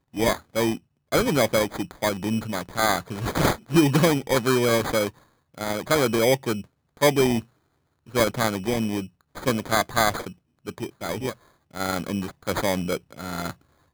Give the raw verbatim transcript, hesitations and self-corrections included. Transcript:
yeah, they, I don't think that's actually plugged into my car, because we were going everywhere, so uh, it kind of would be awkward. Probably, the other time again, would send the car past the, the pit bay, yeah. um, and just press on, but uh,